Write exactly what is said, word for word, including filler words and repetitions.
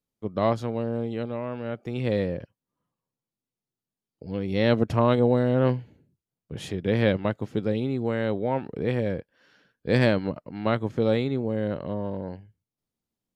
Dawson wearing Under Armour. I think he had one of Jan Vertonghen wearing them. But shit, they had Michael Fellaini wearing warm. They had they had Michael Fellaini wearing um